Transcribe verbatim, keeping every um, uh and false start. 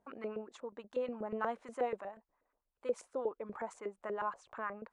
something which will begin when life is over. This thought impresses the last pang.